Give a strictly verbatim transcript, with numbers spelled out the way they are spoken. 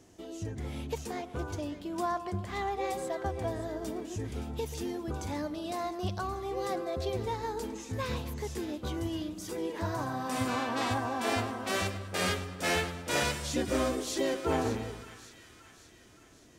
If I could take you up in paradise up above, if you would tell me I'm the only one that you love, life could be a dream, sweetheart. Shaboom, shaboom.